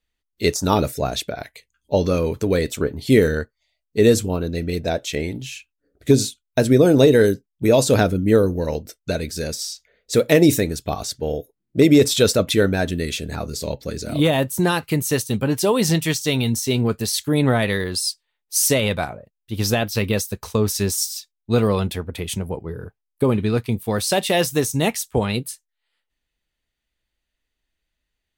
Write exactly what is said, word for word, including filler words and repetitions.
it's not a flashback. Although the way it's written here, it is one, and they made that change. Because as we learn later, we also have a mirror world that exists. So anything is possible. Maybe it's just up to your imagination how this all plays out. Yeah, it's not consistent, but it's always interesting in seeing what the screenwriters say about it, because that's, I guess, the closest literal interpretation of what we're going to be looking for, such as this next point.